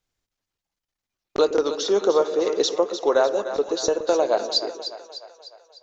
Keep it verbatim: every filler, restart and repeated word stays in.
La traducció que va fer és poc acurada però té certa elegància.